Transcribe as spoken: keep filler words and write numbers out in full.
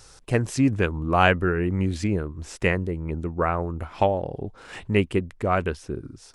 can see them, library, museums, standing in the round hall, naked goddesses,